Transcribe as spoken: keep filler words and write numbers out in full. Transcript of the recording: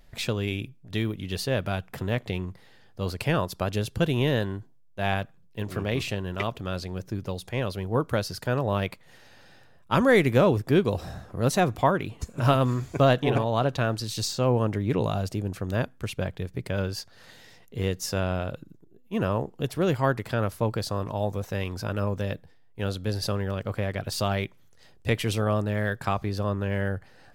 actually do what you just said by connecting those accounts, by just putting in that information mm-hmm. and optimizing with through those panels. I mean, WordPress is kind of like, I'm ready to go with Google, or let's have a party. Um, but, you know, a lot of times it's just so underutilized even from that perspective, because it's, uh, you know, it's really hard to kind of focus on all the things. I know that, you know, as a business owner, you're like, okay, I got a site, pictures are on there, copies on there,